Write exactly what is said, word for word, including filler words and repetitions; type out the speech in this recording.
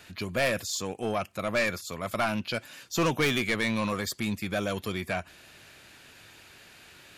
verso o attraverso la Francia sono quelli che vengono respinti dalle autorità